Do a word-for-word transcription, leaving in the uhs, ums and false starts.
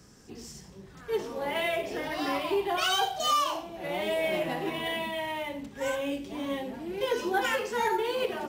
His legs are made of bacon, bacon. His legs are made of